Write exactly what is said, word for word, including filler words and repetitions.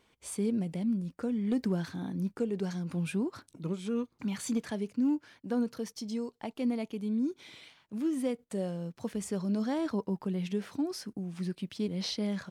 c'est Madame Nicole Ledouarin. Nicole Ledouarin, bonjour. Bonjour. Merci d'être avec nous dans notre studio à Canal Académie. Vous êtes euh, professeur honoraire au Collège de France, où vous occupiez la chaire